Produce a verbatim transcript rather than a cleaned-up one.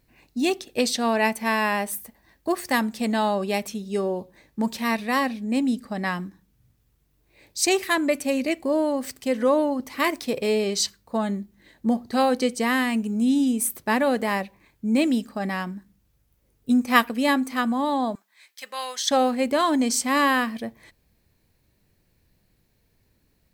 یک اشارت است گفتم کنایتی و مکرر نمی کنم. شیخم به طیره گفت که رو ترک عشق کن، محتاج جنگ نیست برادر نمی کنم. این تقویم تمام که با شاهدان شهر